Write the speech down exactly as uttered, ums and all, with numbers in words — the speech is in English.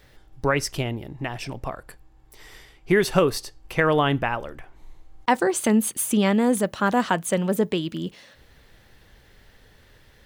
Bryce Canyon National Park. Here's host Caroline Ballard. Ever since Sienna Zapata Hudson was a baby,